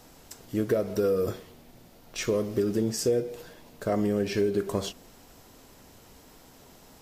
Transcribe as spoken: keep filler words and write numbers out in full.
You got the truck building set, camion jeu de construction.